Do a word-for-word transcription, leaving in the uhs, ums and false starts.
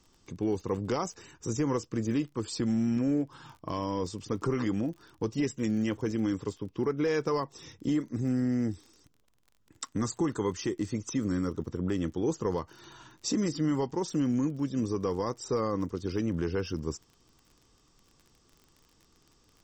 полуостров газ, затем распределить по всему, собственно, Крыму. Вот есть ли необходимая инфраструктура для этого? И насколько вообще эффективно энергопотребление полуострова? Всеми этими вопросами мы будем задаваться на протяжении ближайших двадцати